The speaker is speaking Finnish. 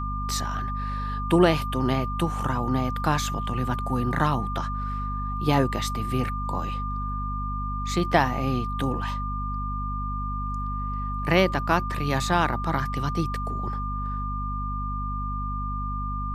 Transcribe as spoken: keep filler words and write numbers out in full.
saan. Tulehtuneet, tuhrauneet kasvot olivat kuin rauta, jäykästi virkkoi. Sitä ei tule. Reeta, Katri ja Saara parahtivat itkuun.